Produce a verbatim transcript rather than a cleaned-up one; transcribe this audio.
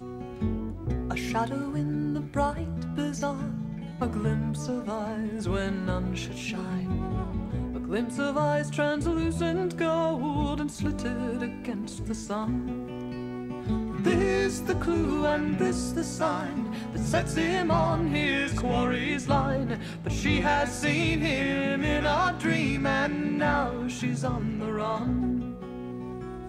A shadow in the bright bazaar, a glimpse of eyes when none should shine, a glimpse of eyes translucent gold and slitted against the sun. This the clue and this the sign that sets him on his quarry's line. But she has seen him in a dream, and now she's on the run.